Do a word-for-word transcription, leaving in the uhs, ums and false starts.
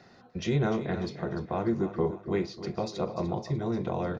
Gino and his partner Bobby Lupo wait to bust up a multi-million dollar